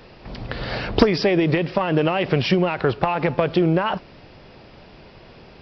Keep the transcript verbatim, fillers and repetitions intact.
Police say they did find the knife in Schumacher's pocket, but do not